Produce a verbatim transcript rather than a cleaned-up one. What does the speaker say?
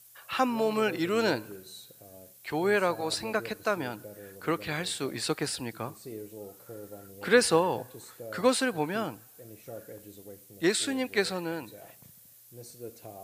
한 몸을 이루는 교회라고 생각했다면 그렇게 할 수 있었겠습니까? 그래서 그것을 보면 예수님께서는